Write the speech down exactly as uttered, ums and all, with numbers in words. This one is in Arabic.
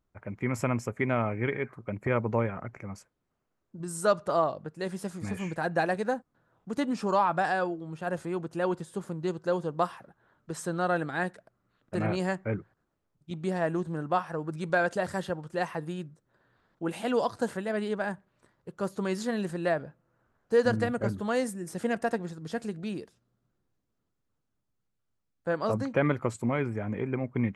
كان في مثلا سفينة غرقت وكان فيها بضايع أكل مثلا. بالظبط اه، بتلاقي في سفن سفن ماشي. بتعدي عليها كده، وبتبني شراع بقى ومش عارف ايه، وبتلوت السفن دي، بتلوت البحر بالسناره اللي معاك، تمام. ترميها، حلو. تجيب بيها لوت من البحر، وبتجيب بقى بتلاقي خشب وبتلاقي حديد. والحلو اكتر في اللعبه دي ايه بقى؟ الكاستمايزيشن اللي في اللعبه. تقدر امم تعمل حلو. كاستمايز للسفينه بتاعتك بش- بشكل كبير. فاهم طب قصدي؟ تعمل كاستمايز يعني ايه اللي ممكن